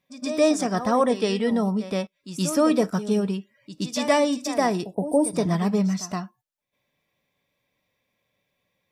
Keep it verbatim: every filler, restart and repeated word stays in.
自転車が倒れているのを見て、急いで駆け寄り、一台一台起こして並べました。